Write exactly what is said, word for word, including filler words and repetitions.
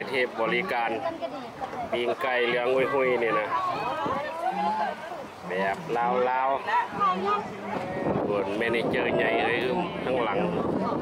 เทพบริการปิงไก่เหลืองหุยๆนี่นะแบบลาวๆส่วนเมเนเจอร์ใหญ่เลยทั้งหลัง